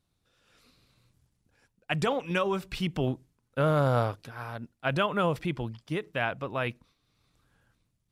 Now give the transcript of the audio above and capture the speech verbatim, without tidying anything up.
I don't know if people, oh God, I don't know if people get that, but like,